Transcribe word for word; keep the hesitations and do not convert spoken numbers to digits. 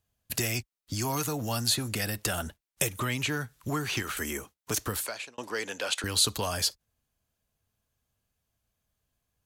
Day, you're the ones who get it done. At Grainger, we're here for you with professional-grade industrial supplies.